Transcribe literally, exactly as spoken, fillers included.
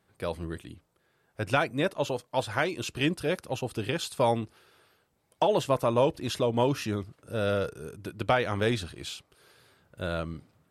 Calvin Ridley. Het lijkt net alsof als hij een sprint trekt, alsof de rest van alles wat daar loopt in slow motion uh, de, erbij aanwezig is. Um,